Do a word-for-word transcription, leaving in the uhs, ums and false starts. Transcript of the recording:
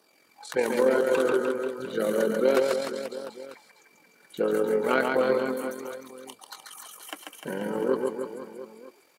Sam Bradford, Jared Best, Jeremy Macklin, and